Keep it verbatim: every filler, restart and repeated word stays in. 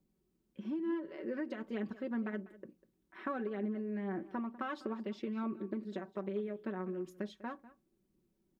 هنا رجعت يعني تقريبا بعد حوالي يعني من ثمانية عشر لواحد وعشرين يوم البنت رجعت طبيعية وطلعوا من المستشفى.